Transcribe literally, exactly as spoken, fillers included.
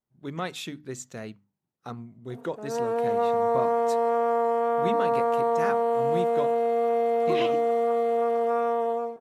we might shoot this day and we've got this location, but we might get kicked out and we've got, you know,